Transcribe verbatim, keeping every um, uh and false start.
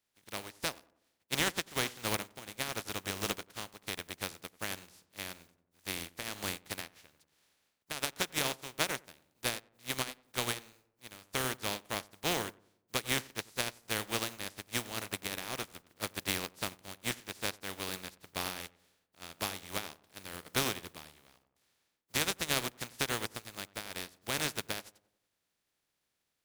you can always sell it. In your situation, though, what I'm pointing out is it'll be a little bit complicated because of the friends and the family connections. Now, that could be also a better thing, that you might go in, you know, thirds all across the board, but you should assess their willingness. If you wanted to get out of the, of the deal at some point, you should assess their willingness to buy, uh, buy you out and their ability to buy you out. The other thing I would consider with something like that is, when is the best